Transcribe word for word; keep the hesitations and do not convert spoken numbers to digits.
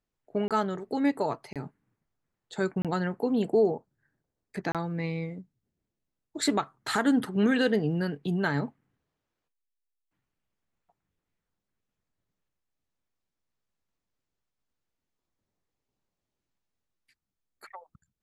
공간으로 꾸밀 것 같아요. 저희 공간을 꾸미고, 그 다음에, 혹시 막 다른 동물들은 있는, 있나요?